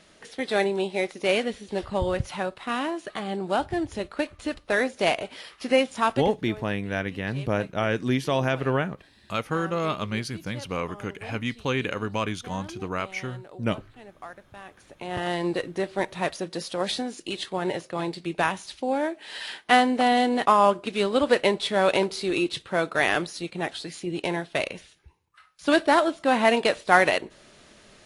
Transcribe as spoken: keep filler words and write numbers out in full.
Thanks for joining me here today. This is Nicole with Topaz, and welcome to Quick Tip Thursday. Today's topic won't be playing that again, but uh, at least I'll have it around. I've heard uh, amazing things about Overcooked. Have you played Everybody's Gone to the Rapture? No. Kind of artifacts and different types of distortions each one is going to be best for. And then I'll give you a little bit intro into each program so you can actually see the interface. So with that, let's go ahead and get started.